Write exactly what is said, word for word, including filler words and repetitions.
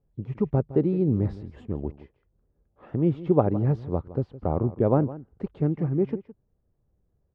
یہ چھُ بدترین میس یُس مےٚ وُچھ۔ ہمیشہٕ چھِ واریاہس وقتس پرارُن پیوان تہٕ کھٮ۪ن چھُ ہمیشہٕ